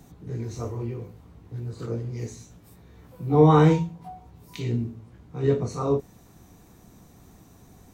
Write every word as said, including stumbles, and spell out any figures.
del desarrollo de nuestra niñez. No hay quien haya pasado